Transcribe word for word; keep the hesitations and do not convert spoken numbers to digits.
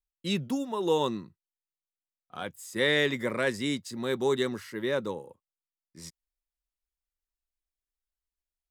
И думал он: «Отсель грозить мы будем шведу,